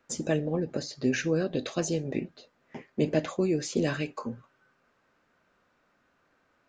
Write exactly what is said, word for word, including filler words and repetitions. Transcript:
Principalement le poste de joueur de troisième but, mais patrouille aussi l'arrêt-court.